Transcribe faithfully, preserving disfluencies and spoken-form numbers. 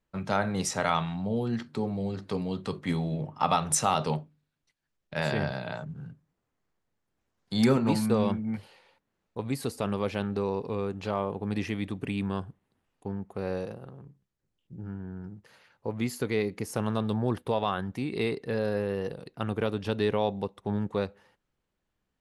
anni sarà molto, molto, molto più avanzato. Sì. Ehm, io Ho visto, non... ho visto stanno facendo eh, già, come dicevi tu prima, comunque mm, ho visto che, che stanno andando molto avanti e eh, hanno creato già dei robot comunque